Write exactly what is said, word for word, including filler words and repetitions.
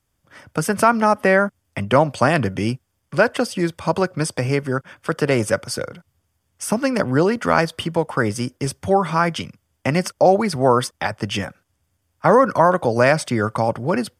But since I'm not there, and don't plan to be, let's just use public misbehavior for today's episode. Something that really drives people crazy is poor hygiene, and it's always worse at the gym. I wrote an article last year called What is